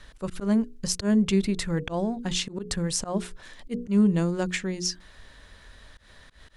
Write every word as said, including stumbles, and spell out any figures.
fulfilling a stern duty to her doll as she would to herself, it knew no luxuries.